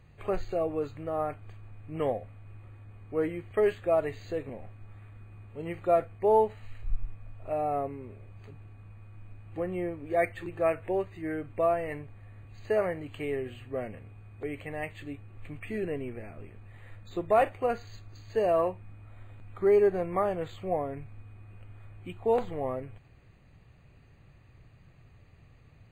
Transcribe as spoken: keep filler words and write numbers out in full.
plus cell was not null, where you first got a signal. When you've got both, um, when you actually got both your buy and sell indicators running, where you can actually compute any value. So buy plus sell greater than minus one equals one.